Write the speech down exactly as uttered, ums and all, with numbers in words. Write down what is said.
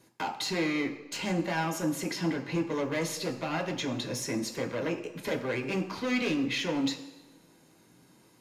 up to ten thousand six hundred people arrested by the junta since February, February including Sean